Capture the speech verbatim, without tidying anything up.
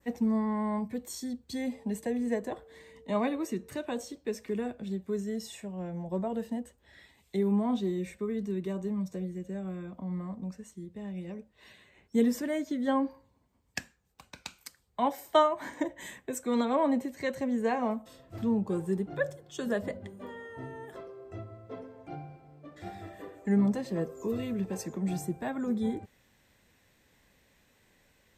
mettre mon petit pied de stabilisateur. Et en vrai, du coup, c'est très pratique parce que là, je l'ai posé sur mon rebord de fenêtre. Et au moins, je suis pas obligée de garder mon stabilisateur en main. Donc ça, c'est hyper agréable. Il y a le soleil qui vient. Enfin. Parce qu'on a vraiment un été très très bizarre. Donc, c'est des petites choses à faire. Le montage, ça va être horrible parce que comme je sais pas vlogger...